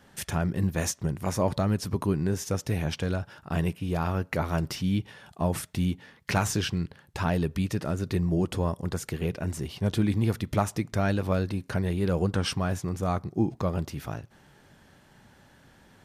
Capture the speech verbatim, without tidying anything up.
Lifetime Investment, was auch damit zu begründen ist, dass der Hersteller einige Jahre Garantie auf die klassischen Teile bietet, also den Motor und das Gerät an sich. Natürlich nicht auf die Plastikteile, weil die kann ja jeder runterschmeißen und sagen, oh, Garantiefall.